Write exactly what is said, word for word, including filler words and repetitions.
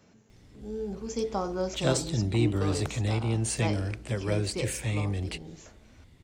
Mm, who say toddlers Justin Bieber is a Canadian singer that rose to fame in